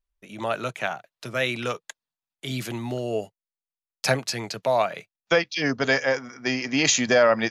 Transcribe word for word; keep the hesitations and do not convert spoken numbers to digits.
that you might look at, do they look even more tempting to buy? They do, but it, uh, the the issue there, I mean,